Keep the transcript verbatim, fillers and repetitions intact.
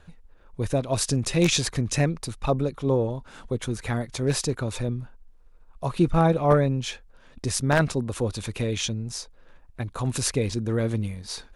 with that ostentatious contempt of public law which was characteristic of him, occupied Orange, dismantled the fortifications, and confiscated the revenues.